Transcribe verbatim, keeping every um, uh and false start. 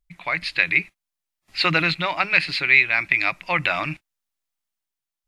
quite steady, so there is no unnecessary ramping up or down.